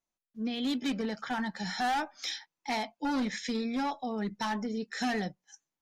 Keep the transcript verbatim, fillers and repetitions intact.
Nei libri delle cronache Her è o il figlio o il padre di Caleb.